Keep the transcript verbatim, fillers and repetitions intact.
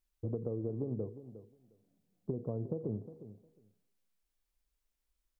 to the browser window. Click on Settings.